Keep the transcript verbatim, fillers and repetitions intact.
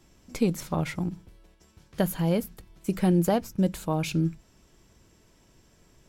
Qualitätsforschung. Das heißt, sie können selbst mitforschen.